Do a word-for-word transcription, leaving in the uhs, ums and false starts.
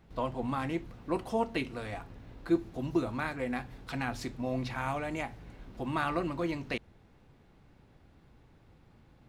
ตอนผมมานี่รถโคตรติดเลยอ่ะคือผมเบื่อมากเลยนะขนาดสิบโมงเช้าแล้วเนี่ยผมมารถมันก็ยังติด